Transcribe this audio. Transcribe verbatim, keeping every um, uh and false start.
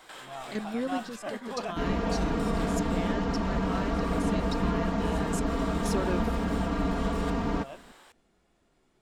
and really just get the time to expand my mind at the same time as sort of